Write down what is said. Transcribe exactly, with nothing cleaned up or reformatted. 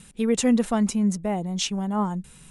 He returned to Fantine's bed, and she went on.